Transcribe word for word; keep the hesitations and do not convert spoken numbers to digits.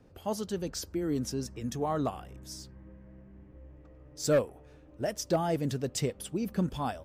positive experiences into our lives. So, let's dive into the tips we've compiled